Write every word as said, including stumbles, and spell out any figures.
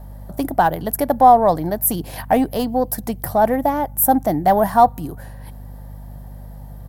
Think about it. Let's get the ball rolling. Let's see. Are you able to declutter that? Something that will help you.